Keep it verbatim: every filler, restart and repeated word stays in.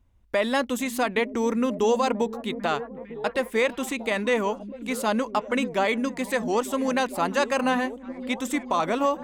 ਪਹਿਲਾਂ ਤੁਸੀਂ ਸਾਡੇ ਟੂਰ ਨੂੰ ਦੋ ਵਾਰ ਬੁੱਕ ਕੀਤਾ ਅਤੇ ਫਿਰ ਤੁਸੀਂ ਕਹਿੰਦੇ ਹੋ ਕਿ ਸਾਨੂੰ ਆਪਣੀ ਗਾਈਡ ਨੂੰ ਕਿਸੇ ਹੋਰ ਸਮੂਹ ਨਾਲ ਸਾਂਝਾ ਕਰਨਾ ਹੈ। ਕੀ ਤੁਸੀਂ ਪਾਗਲ ਹੋ?